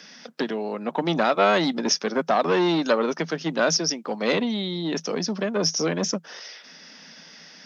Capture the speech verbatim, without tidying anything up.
pero no comí nada y me desperté tarde y la verdad es que fui al gimnasio sin comer y estoy sufriendo, estoy en eso.